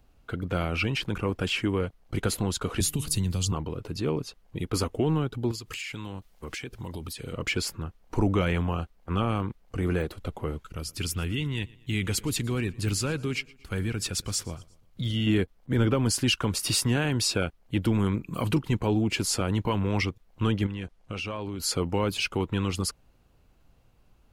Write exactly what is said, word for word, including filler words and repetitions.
когда женщина кровоточивая прикоснулась ко Христу, хотя не должна была это делать, и по закону это было запрещено, вообще это могло быть общественно поругаемо, она проявляет вот такое как раз дерзновение, и Господь ей говорит: «Дерзай, дочь, твоя вера тебя спасла». И иногда мы слишком стесняемся и думаем: а вдруг не получится, а не поможет. Многие мне жалуются: батюшка, вот мне нужно